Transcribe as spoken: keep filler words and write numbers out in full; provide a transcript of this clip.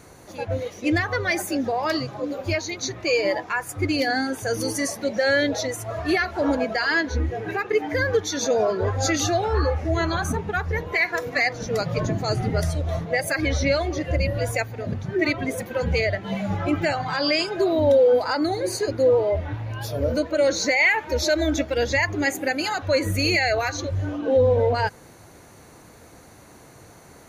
E nada mais simbólico do que a gente ter as crianças, os estudantes e a comunidade fabricando tijolo, tijolo com a nossa própria terra fértil aqui de Foz do Iguaçu, dessa região de tríplice, tríplice fronteira. Então, além do anúncio do, do projeto, chamam de projeto, mas para mim é uma poesia, eu acho o... A,